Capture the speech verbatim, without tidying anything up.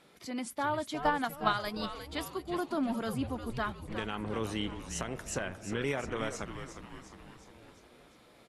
Třiny stále čeká na schválení. Česku kvůli tomu hrozí pokuta. Kde nám hrozí sankce, miliardové sankce.